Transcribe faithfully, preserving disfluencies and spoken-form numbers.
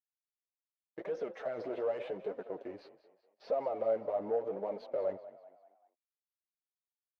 Because of transliteration difficulties, some are known by more than one spelling.